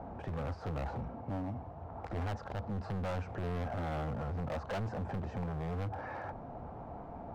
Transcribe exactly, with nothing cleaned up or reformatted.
Primäres zu lassen. Mhm. Die Herzklappen zum Beispiel äh, sind aus ganz empfindlichem Gewebe.